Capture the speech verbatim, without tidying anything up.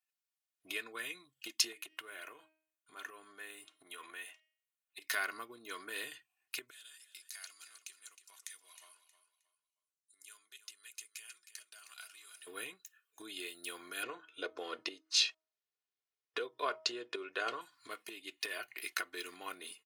Gin weng gitye ki twero marom me nyome i kare ma gunyome ki bene i kare ma nongo gimito poke woko. Nyom bene timme keken ka dano aryo-ni weng guye nyom meno labongo dic. Dog ot tye dul dano ma pigi tek i kabedo moni.